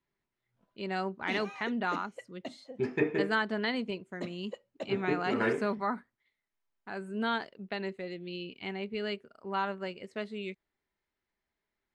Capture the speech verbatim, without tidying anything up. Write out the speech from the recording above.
You know, I know PEMDAS, which has not done anything for me in my life right. so far, has not benefited me. And I feel like a lot of like, especially your